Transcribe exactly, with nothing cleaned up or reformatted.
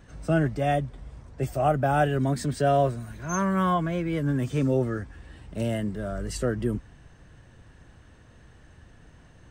found her dead. They thought about it amongst themselves. And like, I don't know, maybe. And then they came over and uh, they started doing